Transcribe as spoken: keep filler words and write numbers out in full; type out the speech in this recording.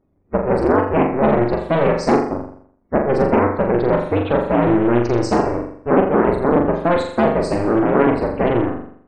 but was not yet ready to fade sample, but was adapted into a feature film in nineteen seventy, likewise one of the first focusing on the lives of gay men.